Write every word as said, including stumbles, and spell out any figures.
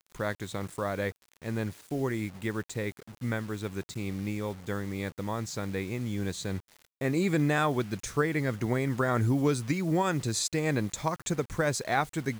practice on Friday, and then forty, give or take, members of the team kneeled during the anthem on Sunday in unison. And even now, with the trading of Dwayne Brown, who was the one to stand and talk to the press after the